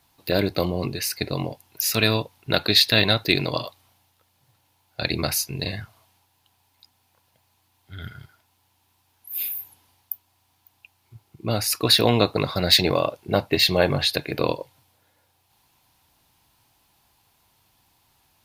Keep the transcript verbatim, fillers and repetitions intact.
であると思うんですけども、それをなくしたいなというのはありますね。うん、まあ少し音楽の話にはなってしまいましたけど、